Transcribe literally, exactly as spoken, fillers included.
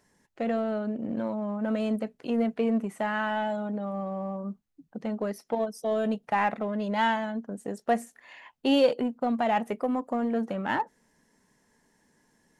pero no, no me he inde- independizado, no, no tengo esposo, ni carro, ni nada. Entonces, pues, y, y compararse como con los demás,